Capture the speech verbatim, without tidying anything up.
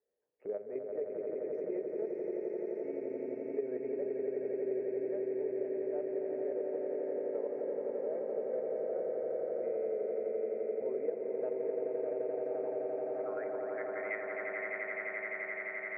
Realmente hay que ser ciertas y deberías, deberías organizarte primero, porque si trabajas de manera desorganizada, eh, podría afectarte la salud.